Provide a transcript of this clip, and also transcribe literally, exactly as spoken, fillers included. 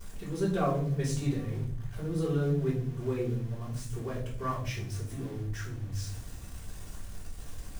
It was a dull, misty day, and there was a low wind wailing amongst the wet branches of the old trees.